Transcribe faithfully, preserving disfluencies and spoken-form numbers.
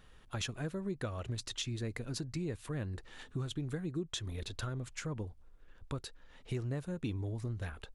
I shall ever regard Mister Cheesacre as a dear friend who has been very good to me at a time of trouble, but he'll never be more than that.